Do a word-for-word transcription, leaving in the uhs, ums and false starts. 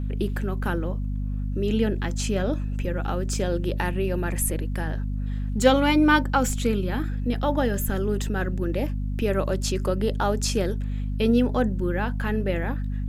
ik nokalo milion achiel piero auchiel gi ariyo mar sirikal. Jolweny mag Australia ne ogoyo salut mar bunde piero ochiko gi auchiel e nyim od bura Canberra